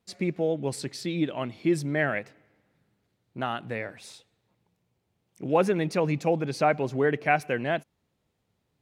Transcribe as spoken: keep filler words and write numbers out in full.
people will succeed on his merit, not theirs. It wasn't until he told the disciples where to cast their nets